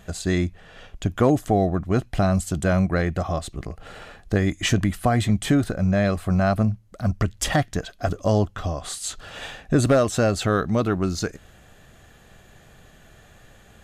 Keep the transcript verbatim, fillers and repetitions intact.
S E to go forward with plans to downgrade the hospital. They should be fighting tooth and nail for Navan and protect it at all costs. Isabel says her mother was